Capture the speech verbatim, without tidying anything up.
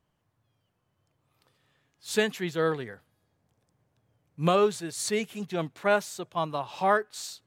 Centuries earlier, Moses, seeking to impress upon the hearts